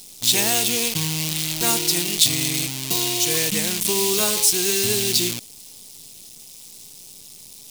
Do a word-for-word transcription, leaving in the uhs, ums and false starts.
结局那天起，却颠覆了自己。